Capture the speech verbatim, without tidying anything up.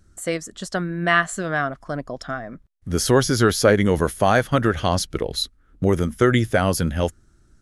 Saves just a massive amount of clinical time. The sources are citing over five hundred hospitals, more than thirty thousand health